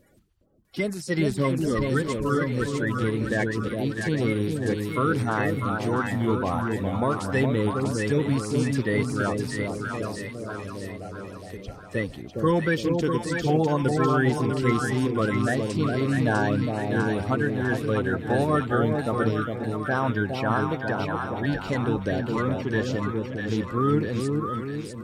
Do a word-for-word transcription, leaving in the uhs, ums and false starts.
Kansas City is home to a rich brewing history dating back to the eighteen eighties with Ferd Hive and George Muehlbach, and the marks they made can still be seen today throughout the state. Thank you. Prohibition took its toll on the breweries in K C, but in nineteen eighty-nine, nearly one hundred years later, Boulevard Brewing Company founder John McDonald rekindled that brewing tradition, and he brewed and